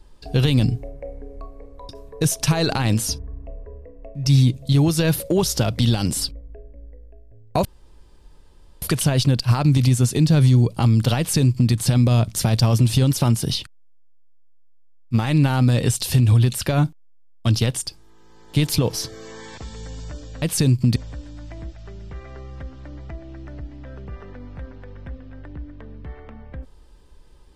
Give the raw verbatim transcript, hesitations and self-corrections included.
Ringen ist Teil eins. Die Josef-Oster-Bilanz. Aufgezeichnet haben wir dieses Interview am dreizehnten Dezember zweitausendvierundzwanzig. Mein Name ist Finn Holitzka und jetzt geht's los. dreizehnten